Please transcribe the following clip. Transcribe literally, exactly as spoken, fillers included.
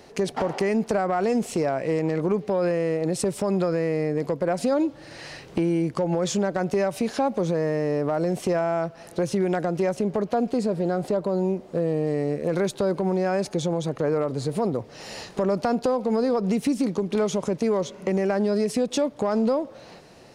que es porque entra Valencia en el grupo, de, en ese fondo de, de cooperación, y como es una cantidad fija, pues eh, Valencia recibe una cantidad importante y se financia con eh, el resto de comunidades que somos acreedoras de ese fondo. Por lo tanto, como digo, difícil cumplir los objetivos en el año dieciocho cuando